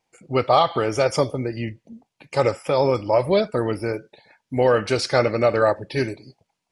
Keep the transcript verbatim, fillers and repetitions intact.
with opera, is that something that you kind of fell in love with, or was it more of just kind of another opportunity?